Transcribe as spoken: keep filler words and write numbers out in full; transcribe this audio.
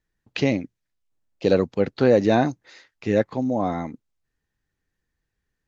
que, que el aeropuerto de allá queda como a